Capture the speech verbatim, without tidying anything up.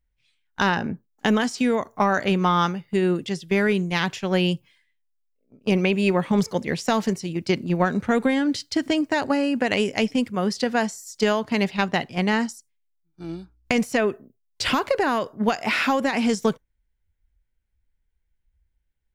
Um, unless you are a mom who just very naturally, and maybe you were homeschooled yourself, and so you didn't, you weren't programmed to think that way. But I, I think most of us still kind of have that in us. Mm-hmm. And so talk about what, how that has looked